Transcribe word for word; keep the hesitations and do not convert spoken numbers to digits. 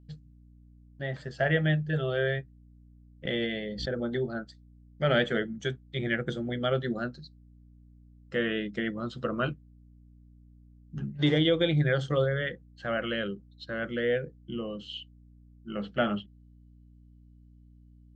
necesariamente no debe eh, ser buen dibujante. Bueno, de hecho, hay muchos ingenieros que son muy malos dibujantes, que, que dibujan súper mal. Diría yo que el ingeniero solo debe saber leer, saber leer los, los planos.